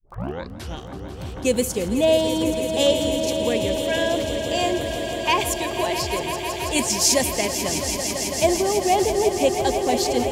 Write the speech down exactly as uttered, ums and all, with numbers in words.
Give us your name, age, where you're from, and ask your questions. It's just that simple. And we'll randomly pick a question